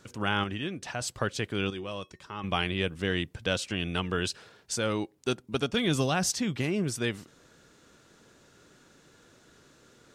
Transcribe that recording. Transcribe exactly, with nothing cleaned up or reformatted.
round. He didn't test particularly well at the combine. He had very pedestrian numbers. So, the, but the thing is, the last two games they've